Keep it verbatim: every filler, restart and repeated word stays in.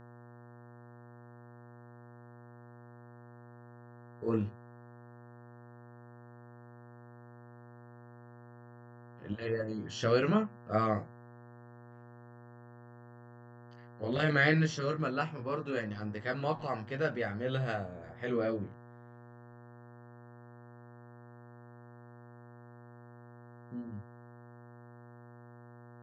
قُل لي. اللي هي إيه، الشاورما؟ آه. والله مع إن الشاورما اللحمة برضه يعني عند كام مطعم كده بيعملها حلوة أوي. إمم.